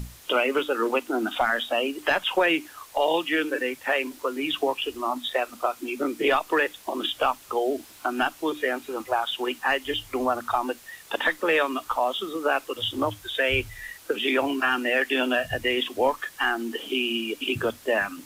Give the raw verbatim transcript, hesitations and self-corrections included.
drivers that are waiting on the far side. That's why all during the daytime, when these works are going on at seven o'clock in the evening, they operate on a stop-go, and that was the incident last week. I just don't want to comment particularly on the causes of that, but it's enough to say there was a young man there doing a, a day's work, and he he got um,